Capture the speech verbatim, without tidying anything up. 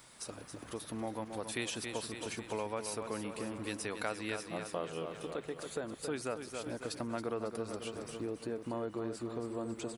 Po prostu mogą w łatwiejszy sposób coś upolować z sokolnikiem, więcej okazji jest. Na twarzy, to tak jak chcemy. Coś za coś, jakaś tam nagroda też zawsze. I od jak małego jest wychowywany przez